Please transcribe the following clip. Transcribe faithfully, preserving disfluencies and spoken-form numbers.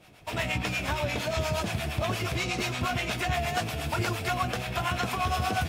Maybe how we love, oh you beat it, bloody dead, when you go and find the floor.